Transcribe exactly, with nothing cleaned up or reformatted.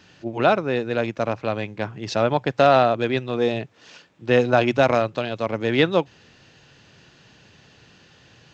popular de, de la guitarra flamenca. Y sabemos que está bebiendo de, de la guitarra de Antonio Torres, bebiendo